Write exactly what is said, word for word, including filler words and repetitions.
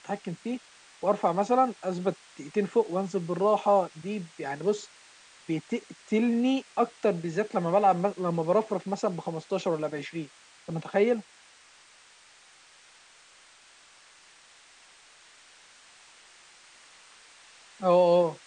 اتحكم فيه وارفع مثلا، اثبت دقيقتين فوق وانزل بالراحه دي. يعني بص بتقتلني اكتر، بالذات لما بلعب لما برفرف مثلا ب خمستاشر ولا ب عشرين. انت متخيل؟ اه اه